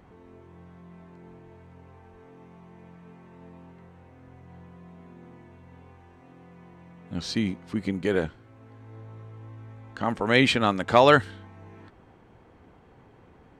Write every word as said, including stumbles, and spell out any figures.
Let's see if we can get a confirmation on the color.